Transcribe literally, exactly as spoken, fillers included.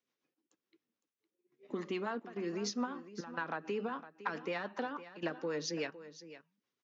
Cultivà el periodisme, la narrativa, el teatre i la poesia.